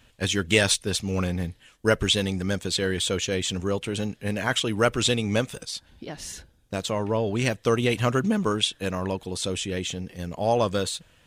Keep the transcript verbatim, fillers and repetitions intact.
as your guest this morning and representing the Memphis Area Association of Realtors and, and actually representing Memphis. Yes. That's our role. We have thirty-eight hundred members in our local association, and all of us